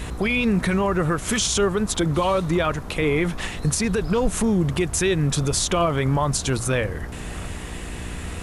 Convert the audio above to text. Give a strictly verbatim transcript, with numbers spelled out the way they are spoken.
Queen can order her fish servants to guard the outer cave and see that no food gets in to the starving monsters there.